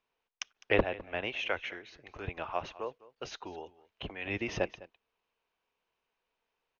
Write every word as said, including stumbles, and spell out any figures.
It had many structures including a hospital, a school, community center.